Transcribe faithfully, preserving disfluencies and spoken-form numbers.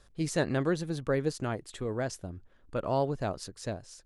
He sent numbers of his bravest knights to arrest them, but all without success.